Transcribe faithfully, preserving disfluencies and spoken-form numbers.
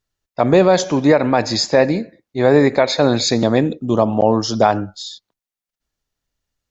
També va estudiar magisteri i va dedicar-se a l'ensenyament durant molts d'anys.